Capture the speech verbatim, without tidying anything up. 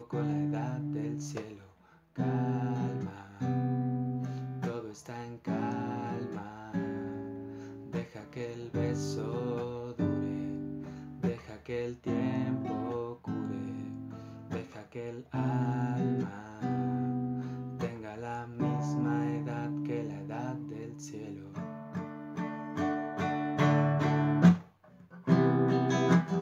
con la edad del cielo. Calma, todo está en calma. Deja que el beso dure, deja que el tiempo cure, deja que el alma tenga la misma edad que la edad del cielo.